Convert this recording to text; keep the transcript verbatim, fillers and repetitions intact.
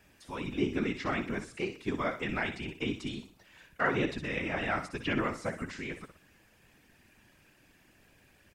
for illegally trying to escape Cuba in nineteen eighty. Earlier today, I asked the General Secretary of the